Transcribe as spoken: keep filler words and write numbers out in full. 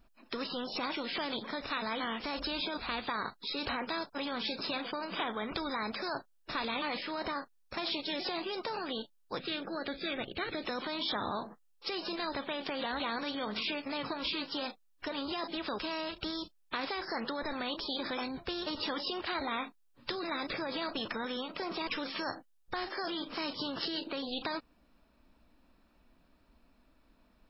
独行侠主帅里克凯莱尔在接受采访时谈到了勇士前锋凯文杜兰特。凯莱尔说道，他是这项运动里我见过的最伟大的得分手。最近闹得沸沸扬扬的勇士内讧事件，格林要逼走 K D， 而在很多的媒体和 N B A 球星看来，杜兰特要比格林更加出色。巴克利在近期的一档